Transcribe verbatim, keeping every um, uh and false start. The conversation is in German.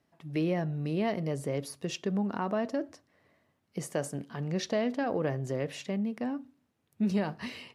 wer mehr in der Selbstbestimmung arbeitet? Ist das ein Angestellter oder ein Selbstständiger? Ja,